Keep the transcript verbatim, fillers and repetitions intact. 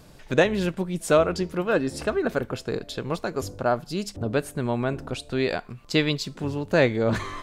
Wydaje mi się, że póki co raczej prowadzić. Ciekawe, ile fer kosztuje. Czy można go sprawdzić? Na obecny moment kosztuje dziewięć i pół złotego.